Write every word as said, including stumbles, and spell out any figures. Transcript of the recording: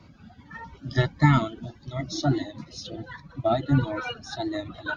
The Town of North Salem is served by the North Salem Elementary